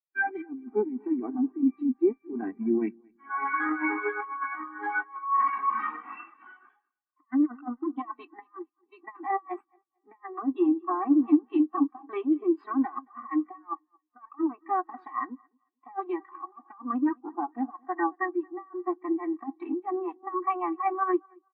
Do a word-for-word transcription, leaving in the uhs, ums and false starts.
Bây giờ mời quý vị theo dõi bản tin chi tiết của đài vê o a. Hãng hàng không quốc gia Việt Nam, Vietnam Airlines đang đối diện với những kiện tụng pháp lý vì số nợ quá hạn cao và có nguy cơ phá sản. Theo dự thảo báo cáo mới nhất của Bộ Kế hoạch và Đầu tư Việt Nam về tình hình phát triển doanh nghiệp năm hai nghìn không trăm hai mươi,